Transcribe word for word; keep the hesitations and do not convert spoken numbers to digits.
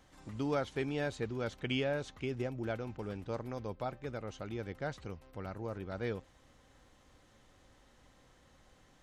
Dúas femias e dúas crías que deambularon polo entorno do Parque da Rosalía de Castro, pola rúa Ribadeo.